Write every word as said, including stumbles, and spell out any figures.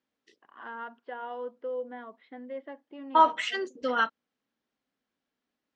आप चाहो तो मैं ऑप्शन दे सकती हूँ, नहीं तो ऑप्शंस दो आप।